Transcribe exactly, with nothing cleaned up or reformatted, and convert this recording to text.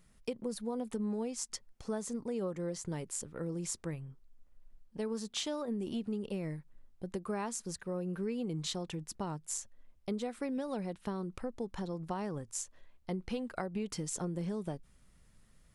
It was one of the moist, pleasantly odorous nights of early spring. There was a chill in the evening air, but the grass was growing green in sheltered spots, and Geoffrey Miller had found purple-petaled violets and pink arbutus on the hill that